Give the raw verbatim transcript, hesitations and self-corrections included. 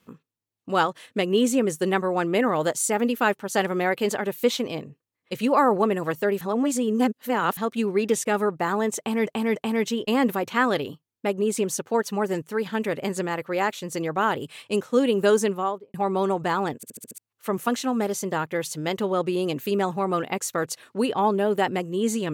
Well, magnesium is the number one mineral that seventy-five percent of Americans are deficient in. If you are a woman over thirty, Magnesium help you rediscover balance, energy, and vitality. Magnesium supports more than three hundred enzymatic reactions in your body, including those involved in hormonal balance. From functional medicine doctors to mental well-being and female hormone experts, we all know that magnesium